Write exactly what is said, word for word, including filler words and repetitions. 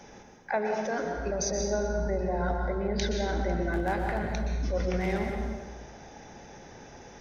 Habita las selvas de la península de Malaca, Borneo,